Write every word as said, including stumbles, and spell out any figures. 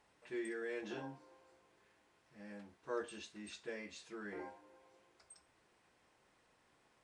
to your engine and purchase the stage three.